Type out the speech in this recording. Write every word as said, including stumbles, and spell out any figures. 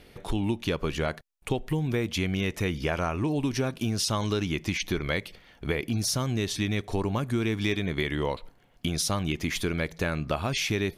kulluk yapacak, toplum ve cemiyete yararlı olacak insanları yetiştirmek ve insan neslini koruma görevlerini veriyor. İnsan yetiştirmekten daha şerefli